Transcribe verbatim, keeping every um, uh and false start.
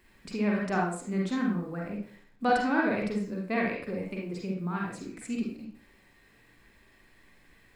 he ever does in a general way, but however it is a very clear thing that he admires you exceedingly.